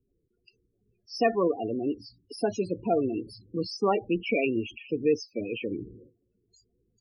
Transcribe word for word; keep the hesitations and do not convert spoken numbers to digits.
Several elements, such as opponents, were slightly changed for this version.